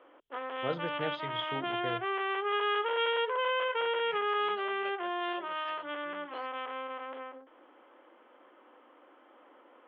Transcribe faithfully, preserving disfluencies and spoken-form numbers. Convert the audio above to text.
وأثبت نفسي في السوق وكده. طب يعني خلّيني أقول لك بس أول حاجة مهمة